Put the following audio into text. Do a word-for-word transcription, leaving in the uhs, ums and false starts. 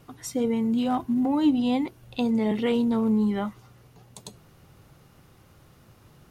se vendió muy bien en el Reino Unido.